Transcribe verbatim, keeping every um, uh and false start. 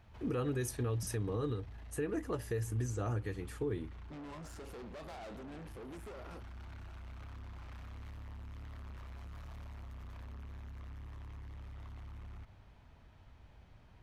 Lembrando desse final de semana, você lembra daquela festa bizarra que a gente foi? Nossa, foi babado, né? Foi bizarro.